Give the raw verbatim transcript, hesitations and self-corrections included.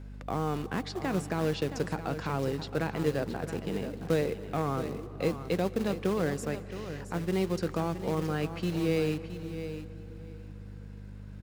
Um, I actually got a scholarship to co- a college, but I ended up not taking it. But um, it, it opened up doors. Like, I've been able to golf on like P G A